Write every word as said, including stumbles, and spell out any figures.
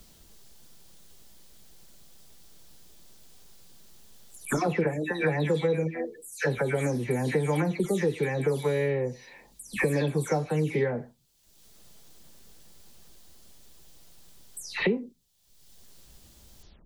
No, accidentes, la gente puede tener, exactamente, accidentes domésticos, que la gente lo puede tener en sus casas y criar. ¿Sí?